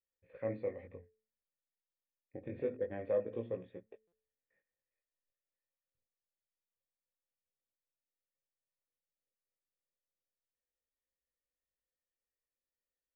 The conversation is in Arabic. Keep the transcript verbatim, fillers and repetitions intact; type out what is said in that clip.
خمسة لوحدهم. ممكن ستة كمان، ساعات بتوصل لستة.